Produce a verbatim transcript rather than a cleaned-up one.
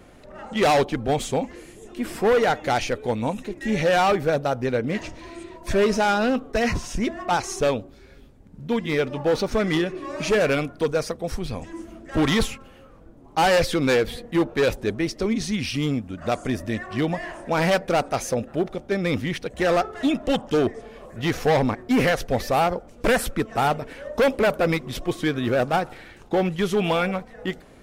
de alto e bom som, que foi a Caixa Econômica que real e verdadeiramente fez a antecipação do dinheiro do Bolsa Família, gerando toda essa confusão. Por isso, Aécio Neves e o P S D B estão exigindo da presidente Dilma uma retratação pública, tendo em vista que ela imputou de forma irresponsável, precipitada, completamente despossuída de verdade, como desumana e